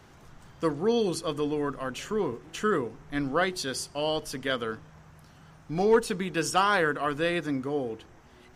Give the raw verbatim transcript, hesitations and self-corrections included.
The rules of the Lord are true, true and righteous altogether. More to be desired are they than gold,